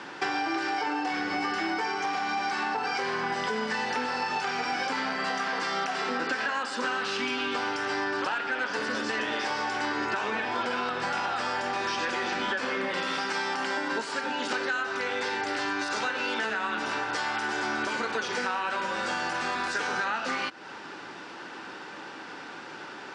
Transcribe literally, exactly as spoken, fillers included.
No tak nás unáší párka na cesty, tam je podávka, už nevěříte mi. Poslední zlaťáky, schovaný na ráno, no protože Cháro se pořád